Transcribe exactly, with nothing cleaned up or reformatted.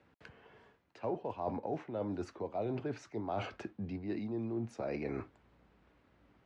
Taucher haben Aufnahmen des Korallenriffs gemacht, die wir Ihnen nun zeigen.